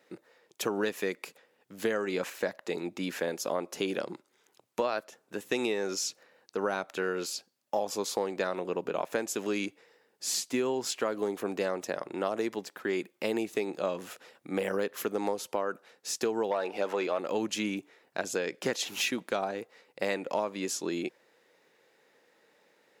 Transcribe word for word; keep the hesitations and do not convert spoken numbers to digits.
terrific, very affecting defense on Tatum. But the thing is, the Raptors also slowing down a little bit offensively, still struggling from downtown, not able to create anything of merit for the most part, still relying heavily on O G as a catch-and-shoot guy, and obviously